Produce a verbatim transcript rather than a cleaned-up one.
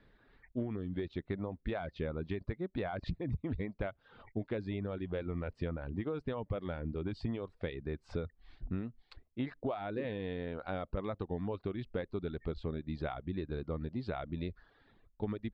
Uno invece che non piace alla gente che piace diventa un casino a livello nazionale. Di cosa stiamo parlando? Del signor Fedez, mh? il quale ha parlato con molto rispetto delle persone disabili e delle donne disabili come di